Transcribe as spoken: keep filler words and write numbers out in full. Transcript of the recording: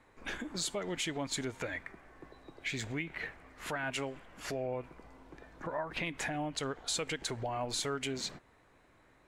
Despite what she wants you to think. She's weak, fragile, flawed. Her arcane talents are subject to wild surges.